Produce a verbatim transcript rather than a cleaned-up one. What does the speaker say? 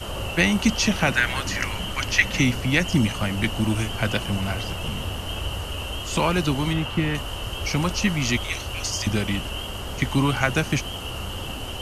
و اینکه چه خدماتی رو با چه کیفیتی میخوایم به گروه هدفمون عرضه کنیم. سوال دوم اینه که شما چه ویژگی خاصی دارید که گروه هدف